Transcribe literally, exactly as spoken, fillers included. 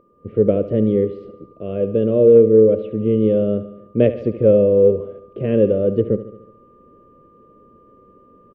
for about ten years. Uh, I've been all over West Virginia, Mexico, Canada, different